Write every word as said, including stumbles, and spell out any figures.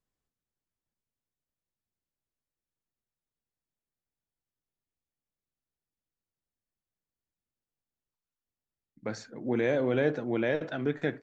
بس ولايات ولايات ولايات امريكا